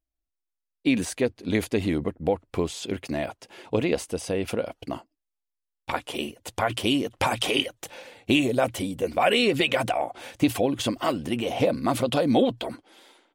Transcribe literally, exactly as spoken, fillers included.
Ilsket lyfte Hubert bort Puss ur knät och reste sig för att öppna. Paket, paket, paket. Hela tiden, var eviga dag, till folk som aldrig är hemma för att ta emot dem.